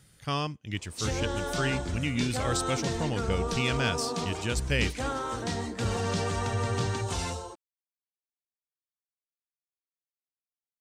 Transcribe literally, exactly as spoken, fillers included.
com and get your first shipment free when you use our special promo code T M S. You just paid.